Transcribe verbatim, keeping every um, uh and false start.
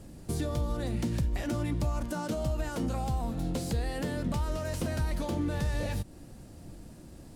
E non importa dove andrò, se nel ballo